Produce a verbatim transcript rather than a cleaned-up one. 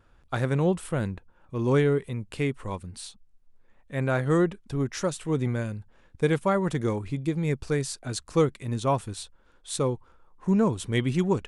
I have an old friend, a lawyer in K province, and I heard through a trustworthy man that if I were to go, he'd give me a place as clerk in his office, so who knows, maybe he would.